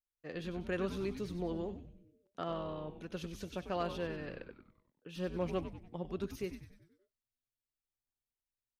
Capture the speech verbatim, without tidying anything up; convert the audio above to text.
že mu predĺžili tú zmluvu, uh, pretože by som čakala, že, že možno ho budú chcieť